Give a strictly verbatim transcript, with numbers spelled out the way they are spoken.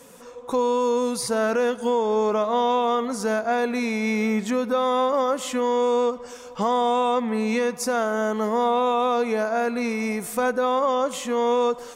کوثر قرآن ز علی جدا شد، حامی تنهای علی فدا شد.